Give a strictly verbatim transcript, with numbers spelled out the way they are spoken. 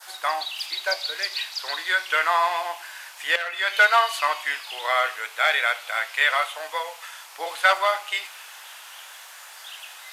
Qui t'appelait son lieutenant, fier lieutenant, sens-tu le courage d'aller l'attaquer à son bord pour savoir qui